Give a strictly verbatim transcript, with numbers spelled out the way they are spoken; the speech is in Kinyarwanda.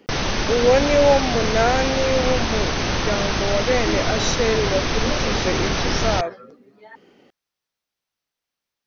Uwo ni wo munani w'umuryango wa bene Asheri bakurikije inzu zabo.